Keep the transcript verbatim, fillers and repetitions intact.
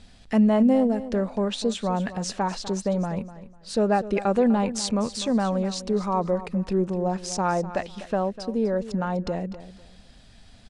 And then they let their horses run as fast as they might, so that the other knight smote Sir Melias through hauberk and through the left side, that he fell to the earth nigh dead.